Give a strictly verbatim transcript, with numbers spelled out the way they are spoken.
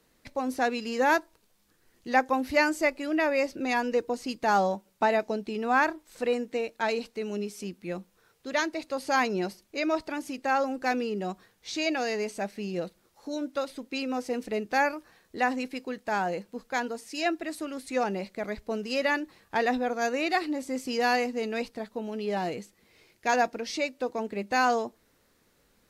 responsabilidad la confianza que una vez me han depositado para continuar frente a este municipio. Durante estos años hemos transitado un camino lleno de desafíos. Juntos supimos enfrentar las dificultades, buscando siempre soluciones que respondieran a las verdaderas necesidades de nuestras comunidades. Cada proyecto concretado